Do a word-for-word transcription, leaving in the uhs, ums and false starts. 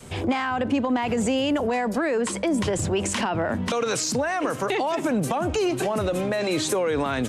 Now to People magazine, where Bruce is this week's cover. Go to the Slammer for Orphan Bunky, one of the many storylines